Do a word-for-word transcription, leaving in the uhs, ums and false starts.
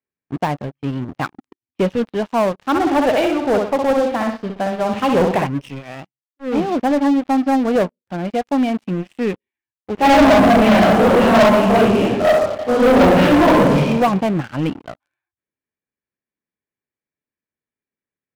在的经营这样子。结束之后，他们他觉得，哎，如果透过这三十分钟，他有感觉，因为我在这三十分钟，我有可能一些负面情绪，我在这方面了，我看到机会点了，或者我看到我希望在哪里了。